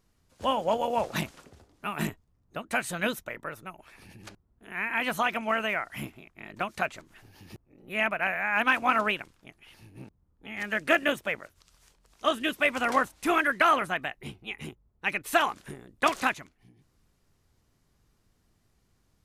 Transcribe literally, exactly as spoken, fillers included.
Whoa, whoa, whoa, whoa. No, don't touch the newspapers, no. I just like them where they are. Don't touch them. Yeah, but I, I might want to read them. And they're good newspapers. Those newspapers are worth two hundred dollars, I bet. I could sell them. Don't touch them.